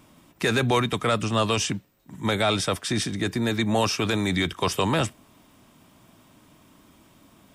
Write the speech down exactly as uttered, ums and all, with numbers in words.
Και δεν μπορεί το κράτος να δώσει μεγάλες αυξήσεις γιατί είναι δημόσιο, δεν είναι ιδιωτικός τομέας.